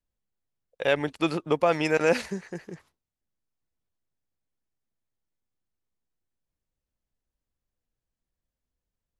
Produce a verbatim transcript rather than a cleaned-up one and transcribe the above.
É muito do- dopamina, né?